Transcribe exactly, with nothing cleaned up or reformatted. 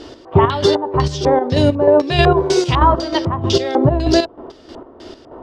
Cows in the pasture, moo, moo, moo. Cows in the pasture, moo, moo.